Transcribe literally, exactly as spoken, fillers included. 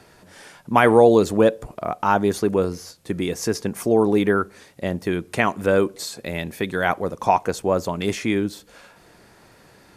My role as whip uh, obviously was to be assistant floor leader and to count votes and figure out where the caucus was on issues.